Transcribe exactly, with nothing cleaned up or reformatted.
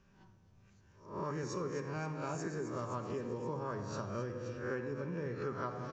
Bảo hiểm xã hội Việt Nam đã xây dựng và hoàn thiện bộ câu hỏi trả lời về những vấn đề thường gặp